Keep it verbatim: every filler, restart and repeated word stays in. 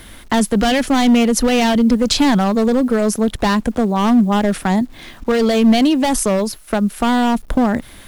As the butterfly made its way out into the channel, the little girls looked back at the long waterfront, where lay many vessels from far-off port.